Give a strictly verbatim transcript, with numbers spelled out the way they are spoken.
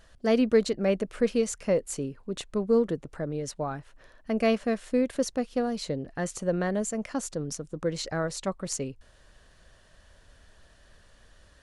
Lady Bridget made the prettiest curtsy, which bewildered the Premier's wife, and gave her food for speculation as to the manners and customs of the British aristocracy.